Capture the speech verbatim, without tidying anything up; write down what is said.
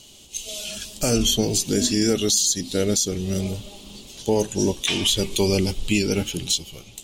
Alfons decide resucitar a su hermano, por lo que usa toda la Piedra Filosofal.